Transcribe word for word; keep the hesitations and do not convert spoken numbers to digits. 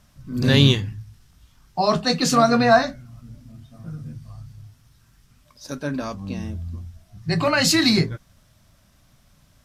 नहीं है। औरतें किस रंग में आए? सतन ढाप के आए। देखो ना, इसीलिए